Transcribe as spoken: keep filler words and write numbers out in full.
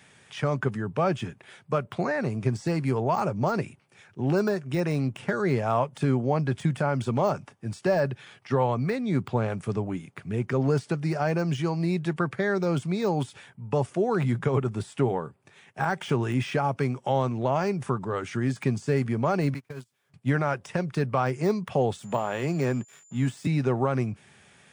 chunk of your budget. But planning can save you a lot of money. Limit getting carry-out to one to two times a month. Instead, draw a menu plan for the week. Make a list of the items you'll need to prepare those meals before you go to the store. Actually, shopping online for groceries can save you money because you're not tempted by impulse buying and you see the running